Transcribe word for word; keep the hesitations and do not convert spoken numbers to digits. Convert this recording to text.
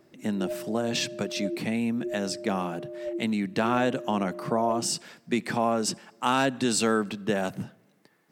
in the flesh, but you came as God, and you died on a cross because I deserved death.